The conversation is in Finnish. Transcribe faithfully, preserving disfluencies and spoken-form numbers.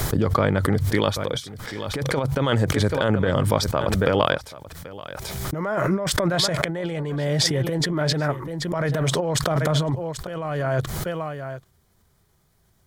joka ei näkynyt tilastoissa. Ketkä ovat tämänhetkiset N B A:n vastaavat pelaajat? No mä nostan tässä ehkä neljä nimeä esiin. Et ensimmäisenä pari tämmöistä All-Star-tason pelaajaa, pelaajaa